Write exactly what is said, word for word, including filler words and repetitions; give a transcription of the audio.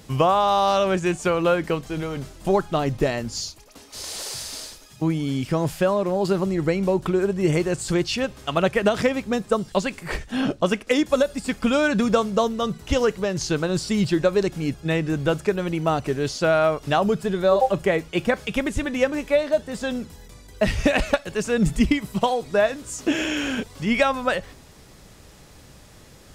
Waarom is dit zo leuk om te doen? Fortnite Dance. Oei, gewoon fel roze en van die rainbow kleuren die de hele tijd switchen. Maar dan, dan geef ik mensen... Dan, als ik, als ik epileptische kleuren doe, dan, dan, dan kill ik mensen met een seizure. Dat wil ik niet. Nee, dat, dat kunnen we niet maken. Dus, uh, nou moeten we wel... Oké, okay, ik heb, ik heb iets in mijn D M gekregen. Het is een... het is een default dance. Die gaan we maar...